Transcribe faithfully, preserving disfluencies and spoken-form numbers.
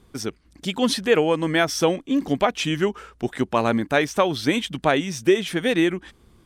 que considerou a nomeação incompatível porque o parlamentar está ausente do país desde fevereiro